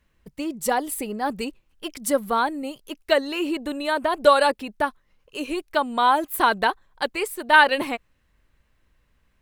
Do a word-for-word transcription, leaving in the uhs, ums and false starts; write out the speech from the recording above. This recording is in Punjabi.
ਭਾਰਤੀ ਜਲ ਸੈਨਾ ਦੇ ਇੱਕ ਜਵਾਨ ਨੇ ਇਕੱਲੇ ਹੀ ਦੁਨੀਆ ਦਾ ਦੌਰਾ ਕੀਤਾ। ਇਹ ਕਮਾਲ ਸਾਦਾ ਅਤੇ ਸਧਾਰਨ ਹੈ!